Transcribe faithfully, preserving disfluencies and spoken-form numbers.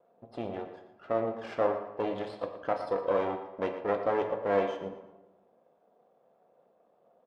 Continued. Chronic shortages of castor oil make rotary operation